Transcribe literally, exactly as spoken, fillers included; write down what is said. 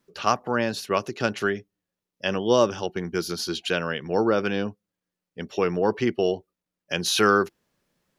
top brands throughout the country and love helping businesses generate more revenue, employ more people, and serve